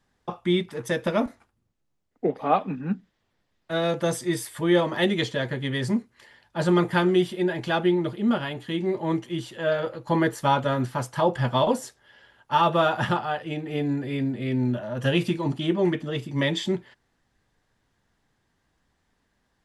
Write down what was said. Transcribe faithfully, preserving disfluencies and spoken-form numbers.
Upbeat et cetera. Oha, mhm. Äh, das ist früher um einige stärker gewesen. Also man kann mich in ein Clubbing noch immer reinkriegen und ich äh, komme zwar dann fast taub heraus, aber äh, in, in, in, in äh, der richtigen Umgebung mit den richtigen Menschen